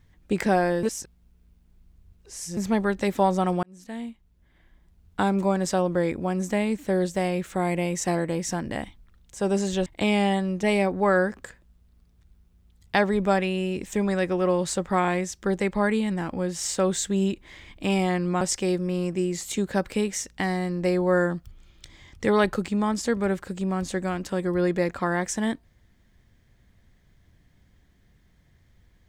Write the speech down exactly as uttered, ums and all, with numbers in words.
because since my birthday falls on a Wednesday, I'm going to celebrate Wednesday, Thursday, Friday, Saturday, Sunday. So this is just, and day at work, everybody threw me like a little surprise birthday party, and that was so sweet. And Mus gave me these two cupcakes, and they were, they were like Cookie Monster, but if Cookie Monster got into like a really bad car accident.